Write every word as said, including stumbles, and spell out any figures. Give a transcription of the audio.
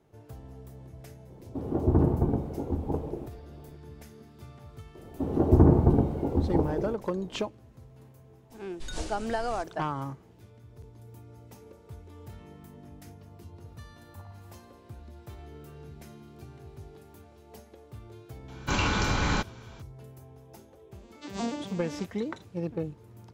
So ఈ మైదాలో కొంచెం gum లాగా వాడతా. బేసిక్లీ ఇది